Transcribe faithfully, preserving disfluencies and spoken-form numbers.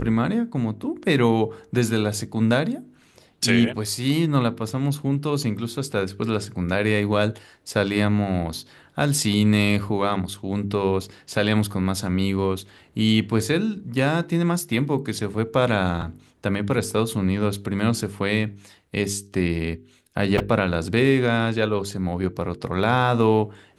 primaria como tú, pero desde la secundaria. Y Sí. pues sí, nos la pasamos juntos, incluso hasta después de la secundaria igual salíamos al cine, jugábamos juntos, salíamos con más amigos y pues él ya tiene más tiempo que se fue para también para Estados Unidos. Primero se fue este allá para Las Vegas, ya luego se movió para otro lado